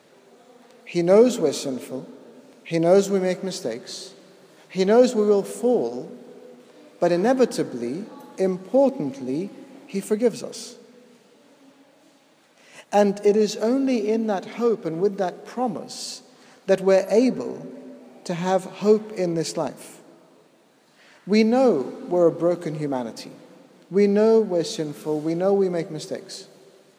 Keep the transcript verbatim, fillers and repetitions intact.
He knows we're sinful. He knows we make mistakes. He knows we will fall. But inevitably, importantly, he forgives us. And it is only in that hope and with that promise that we're able to have hope in this life. We know we're a broken humanity. We know we're sinful. We know we make mistakes.